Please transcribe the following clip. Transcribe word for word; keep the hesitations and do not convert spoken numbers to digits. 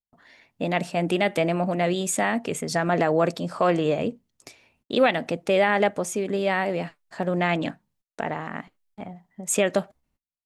En Argentina tenemos una visa que se llama la Working Holiday y bueno, que te da la posibilidad de viajar un año para eh, ciertos